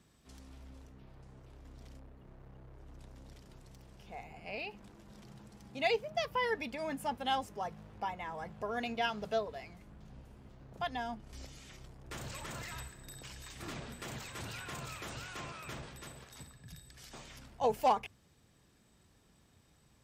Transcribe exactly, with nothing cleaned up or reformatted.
Okay. You know, you think that fire would be doing something else like by now, like burning down the building. But no. Oh, fuck.